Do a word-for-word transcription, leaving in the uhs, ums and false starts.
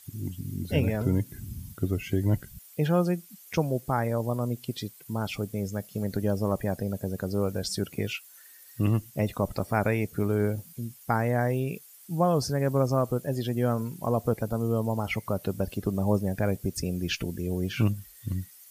zének tűnik közösségnek. És az egy csomó pálya van, ami kicsit máshogy néznek ki, mint ugye az alapjátéknak ezek a zöldes, szürkés, uh-huh. egy kaptafára épülő pályái. Valószínűleg ebből az alapötlet, ez is egy olyan alapötlet, amiből ma már sokkal többet ki tudna hozni, akár egy pici indie stúdió is. Uh-huh.